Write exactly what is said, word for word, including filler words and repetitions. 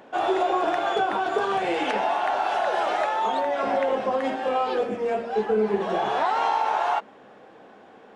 Ano yung mga pangitran na biniyak ko talaga.